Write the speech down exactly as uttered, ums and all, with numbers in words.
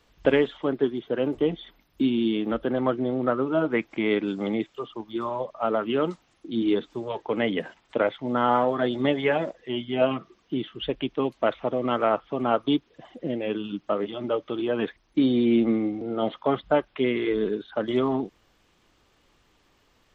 tres fuentes diferentes y no tenemos ninguna duda de que el ministro subió al avión y estuvo con ella. Tras una hora y media, ella y su séquito pasaron a la zona V I P en el pabellón de autoridades y nos consta que salió